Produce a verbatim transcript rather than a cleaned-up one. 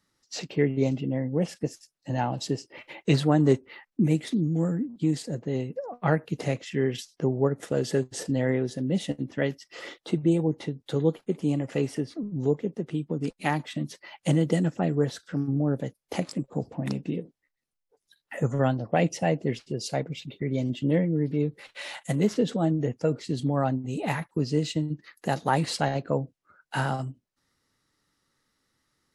security engineering risk analysis is one that makes more use of the architectures, the workflows of scenarios and mission threads to be able to, to look at the interfaces, look at the people, the actions, and identify risk from more of a technical point of view. Over on the right side, there's the cybersecurity engineering review. And this is one that focuses more on the acquisition, that life cycle, um,